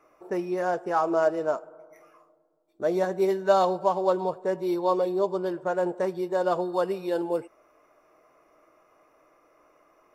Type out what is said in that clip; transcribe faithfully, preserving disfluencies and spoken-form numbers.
سيئات أعمالنا من يهده الله فهو المهتدي ومن يضلل فلن تجد له وليا مرشدا